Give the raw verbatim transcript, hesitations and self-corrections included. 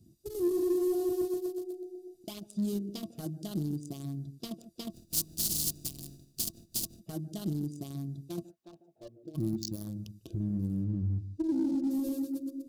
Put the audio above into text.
That's new, that's a dummy sound. That's, that's a dummy sound. That's, that's a dummy sound to me.